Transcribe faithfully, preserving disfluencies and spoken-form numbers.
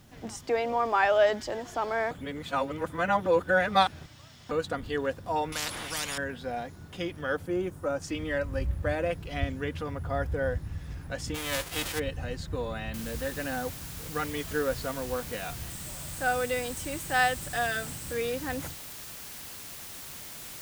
Just doing more mileage in the summer. Maybe Sheldon, we're from my Boker and my host. I'm here with all men runners, uh, Kate Murphy, a senior at Lake Braddock, and Rachel MacArthur, a senior at Patriot High School, and uh, they're gonna run me through a summer workout. So we're doing two sets of three times